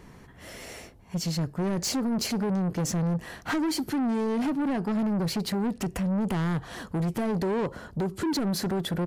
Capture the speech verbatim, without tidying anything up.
해주셨고요. 칠공칠구 님께서는 하고 싶은 일 해보라고 하는 것이 좋을 듯합니다. 우리 딸도 높은 점수로 졸업